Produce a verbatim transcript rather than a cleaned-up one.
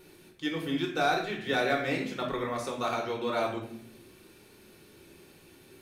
que no fim de tarde, diariamente, na programação da Rádio Eldorado